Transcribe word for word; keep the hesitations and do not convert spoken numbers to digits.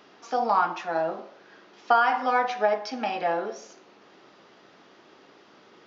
cilantro, five large red tomatoes,